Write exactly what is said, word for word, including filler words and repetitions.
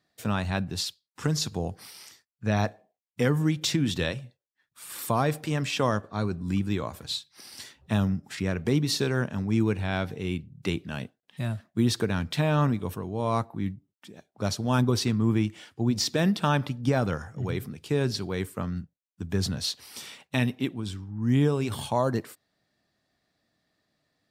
and I had this principle that every Tuesday, five p.m. sharp, I would leave the office. And she had a babysitter, and we would have a date night. Yeah. We just go downtown, we go for a walk, we'd a glass of wine, go see a movie, but we'd spend time together away from the kids, away from the business. And it was really hard at